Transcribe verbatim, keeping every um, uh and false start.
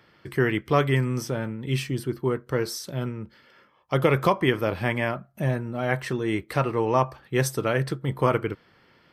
security plugins and issues with WordPress. And I got a copy of that Hangout and I actually cut it all up yesterday. It took me quite a bit of